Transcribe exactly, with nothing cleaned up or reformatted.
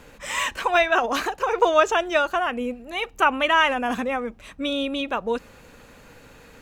ทำไมแบบว่าทำไมโปรโมชั่นเยอะขนาดนี้นี่จำไม่ได้แล้วนะคะเนี่ยมีมีแบบโบ